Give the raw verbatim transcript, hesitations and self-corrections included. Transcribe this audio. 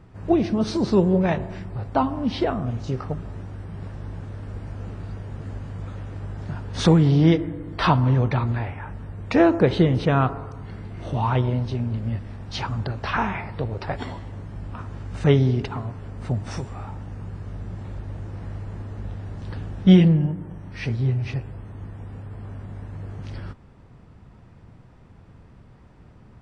为什么事事无碍呢？当相即空所以它没有障碍呀、啊。这个现象，《华严经》里面讲的太多太多啊，非常丰富啊。因是因身。